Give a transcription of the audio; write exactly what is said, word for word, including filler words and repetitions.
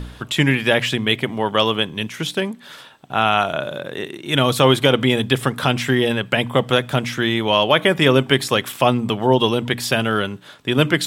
opportunity to actually make it more relevant and interesting. Uh, you know, it's always got to be in a different country and it bankrupt that country. Well, why can't the Olympics like fund the World Olympic Center and the Olympics